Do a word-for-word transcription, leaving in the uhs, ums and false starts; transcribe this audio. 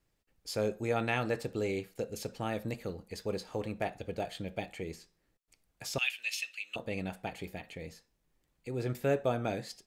So we are now led to believe that the supply of nickel is what is holding back the production of batteries, aside from there simply not being enough battery factories. It was inferred by most